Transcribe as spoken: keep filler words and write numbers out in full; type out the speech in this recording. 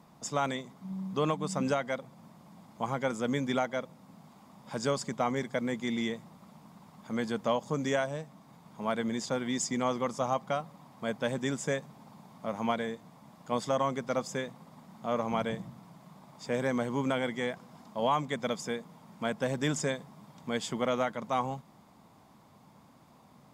मसला नहीं, दोनों को समझाकर वहाँ कर ज़मीन दिलाकर हज हाउस की तामीर करने के लिए हमें जो तवक्कुन दिया है हमारे मिनिस्टर वी श्रीनिवास गौड़ साहब का, मैं तहे दिल से और हमारे काउंसलरों की तरफ से और हमारे शहर महबूब नगर के अवाम की तरफ से मैं तहे दिल से मैं शुक्र अदा करता हूँ।